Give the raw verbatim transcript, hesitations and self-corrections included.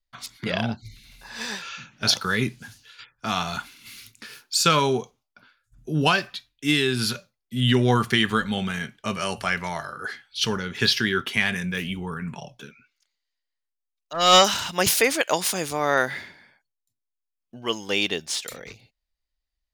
Yeah. That's great. Uh, so what is your favorite moment of L five R sort of history or canon that you were involved in? Uh, my favorite L five R related story.